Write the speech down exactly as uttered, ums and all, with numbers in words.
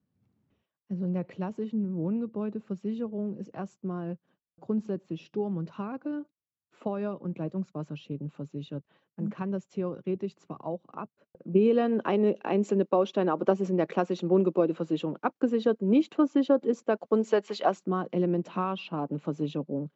Also in der klassischen Wohngebäudeversicherung ist erstmal grundsätzlich Sturm und Hagel, Feuer und Leitungswasserschäden versichert. Man kann das theoretisch zwar auch abwählen, eine einzelne Bausteine, aber das ist in der klassischen Wohngebäudeversicherung abgesichert. Nicht versichert ist da grundsätzlich erstmal Elementarschadenversicherung.